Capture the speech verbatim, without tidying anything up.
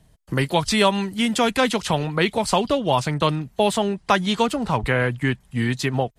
美國之音現在繼續從美國首都華盛頓播送第二個鐘頭嘅粵語節目。